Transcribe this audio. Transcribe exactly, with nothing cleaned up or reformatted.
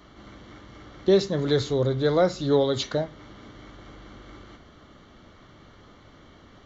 Песня «В лесу родилась елочка».